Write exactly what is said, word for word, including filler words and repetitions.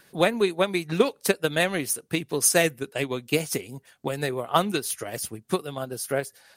when we when we looked at the memories that people said that they were getting when they were under stress, we put them under stress,